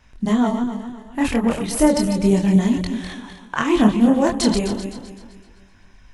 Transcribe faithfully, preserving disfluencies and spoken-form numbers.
Now, after what you said to me the other night, I don't know what to do.